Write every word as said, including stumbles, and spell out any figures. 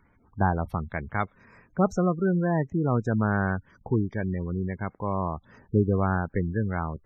ได้รับฟังกันครับครับสำหรับเรื่องแรกที่เราจะมาคุยกันในวันนี้นะครับก็เรียกได้ว่าเป็นเรื่องราว